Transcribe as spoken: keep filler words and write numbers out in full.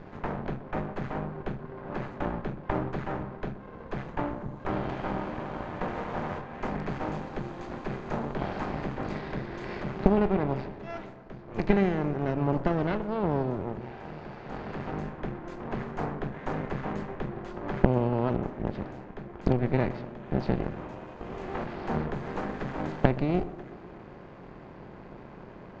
¿Cómo lo ponemos? ¿Es que le han montado en algo o, o algo? No sé, lo que queráis, en serio. Aquí